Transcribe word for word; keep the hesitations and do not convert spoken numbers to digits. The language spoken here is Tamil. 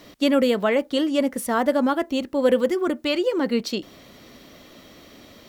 என்னுடைய வழக்கில் எனக்கு சாதகமாக தீர்ப்பு வருவது ஒரு பெரிய மகிழ்ச்சி.